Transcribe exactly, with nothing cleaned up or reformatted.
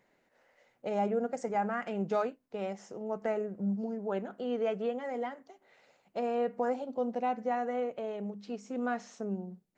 Eh, hay uno que se llama Enjoy, que es un hotel muy bueno, y de allí en adelante eh, puedes encontrar ya de eh, muchísimas... mm,